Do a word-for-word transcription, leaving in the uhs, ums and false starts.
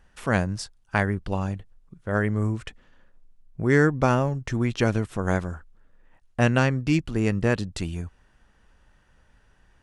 "Friends," I replied, very moved. "We're bound to each other forever, and I'm deeply indebted to you."